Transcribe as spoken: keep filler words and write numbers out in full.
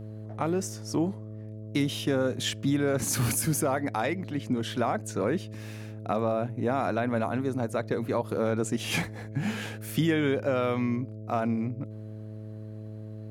alles so? Ich äh, spiele sozusagen eigentlich nur Schlagzeug. Aber ja, allein meine Anwesenheit sagt ja irgendwie auch, äh, dass ich viel ähm, an